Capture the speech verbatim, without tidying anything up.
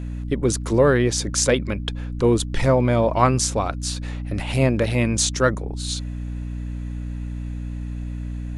It was glorious excitement, those pell-mell onslaughts and hand-to-hand struggles.